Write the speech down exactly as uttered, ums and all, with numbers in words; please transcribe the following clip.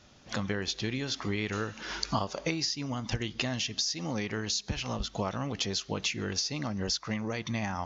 Conveyor Studios, creator of A C one thirty Gunship Simulator Special Ops Squadron, which is what you're seeing on your screen right now.